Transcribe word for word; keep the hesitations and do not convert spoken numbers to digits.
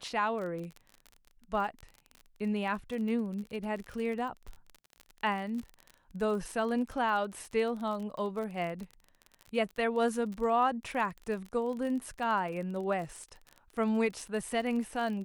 showery, but in the afternoon it had cleared up, and, though sullen clouds still hung overhead, yet there was a broad tract of golden sky in the west, from which the setting sun